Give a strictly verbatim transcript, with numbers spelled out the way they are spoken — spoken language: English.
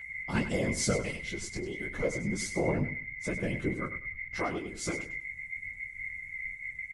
I am so anxious to meet your cousin, Miss Thorne, said Vancouver, trying a new scent.